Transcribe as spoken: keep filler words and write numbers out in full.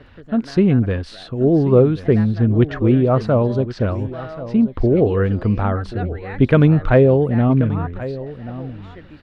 And seeing this, all those things in which we ourselves excel seem poor in comparison, becoming pale in our memories.